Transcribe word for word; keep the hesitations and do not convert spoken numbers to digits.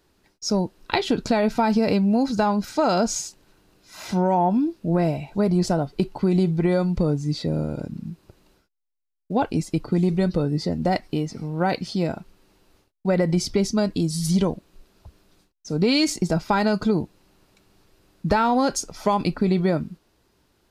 So I should clarify here, it moves down first from where? Where do you start off? Equilibrium position. What is equilibrium position? That is right here, where the displacement is zero. So this is the final clue. Downwards from equilibrium.